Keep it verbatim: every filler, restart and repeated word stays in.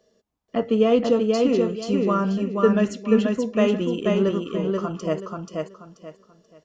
At the age At of the age two, of two, he won, he won the most beautiful, the most beautiful baby, baby in Liverpool, in Liverpool contest. contest, contest, contest.